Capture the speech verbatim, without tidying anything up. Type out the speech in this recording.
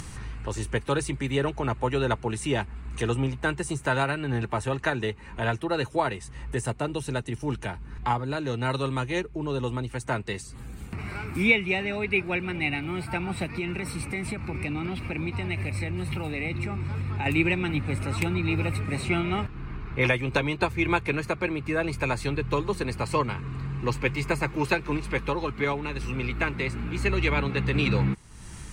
Los inspectores impidieron, con apoyo de la policía, que los militantes se instalaran en el Paseo Alcalde, a la altura de Juárez, desatándose la trifulca. Habla Leonardo Almaguer, uno de los manifestantes. Y el día de hoy de igual manera, ¿no? Estamos aquí en resistencia porque no nos permiten ejercer nuestro derecho a libre manifestación y libre expresión, ¿no? El ayuntamiento afirma que no está permitida la instalación de toldos en esta zona. Los petistas acusan que un inspector golpeó a una de sus militantes y se lo llevaron detenido.